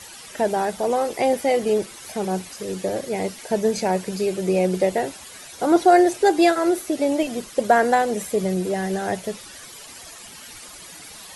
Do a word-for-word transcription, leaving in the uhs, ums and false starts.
kadar falan en sevdiğim sanatçıydı. Yani kadın şarkıcıydı diyebilirim. Ama sonrasında bir anda silindi gitti. Benden de silindi yani artık.